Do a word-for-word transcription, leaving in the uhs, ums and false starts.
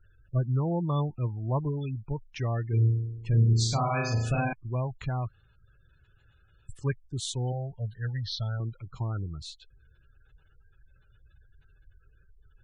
but no amount of lubberly book jargon can disguise the fact well calculated to afflict the soul of every sound economist.